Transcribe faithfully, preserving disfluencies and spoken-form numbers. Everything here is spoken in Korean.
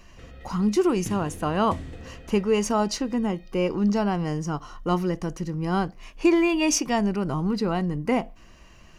광주로 이사 왔어요. 대구에서 출근할 때 운전하면서 러브레터 들으면 힐링의 시간으로 너무 좋았는데